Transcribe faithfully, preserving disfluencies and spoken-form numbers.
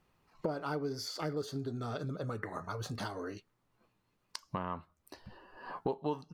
But I was I listened in uh, in, in my dorm. I was in Towery. Wow. Well, well,